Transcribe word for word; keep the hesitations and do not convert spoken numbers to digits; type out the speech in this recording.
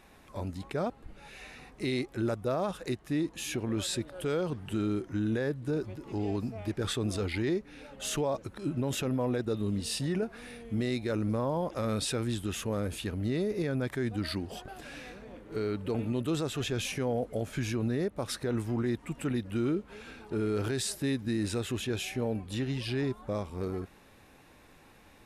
handicap. Et l'A D A R était sur le secteur de l'aide aux, des personnes âgées, soit non seulement l'aide à domicile, mais également un service de soins infirmiers et un accueil de jour. Euh, donc nos deux associations ont fusionné parce qu'elles voulaient toutes les deux euh, rester des associations dirigées par euh,